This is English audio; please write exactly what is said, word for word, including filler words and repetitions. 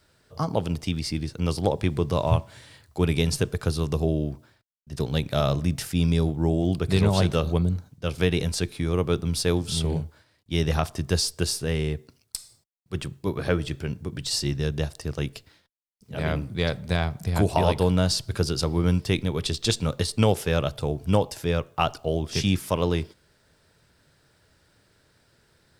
aren't loving the T V series, and there's a lot of people that are going against it because of the whole, they don't like a lead female role because they don't like they're, women. They're very insecure about themselves. Yeah. So yeah, they have to this this. Uh, would you? How would you print? What would you say? They they have to like. Yeah, I mean, yeah, they, they have go to hard like, on this because it's a woman taking it, which is just not. It's not fair at all. Not fair at all. They, she thoroughly.